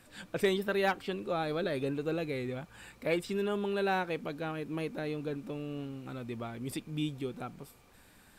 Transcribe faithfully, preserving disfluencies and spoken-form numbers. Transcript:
Pasensya sa reaction ko, ay wala eh, ganito talaga eh, di ba? Kahit sino namang lalaki, pag may tayong gantong, ano, di ba, music video, tapos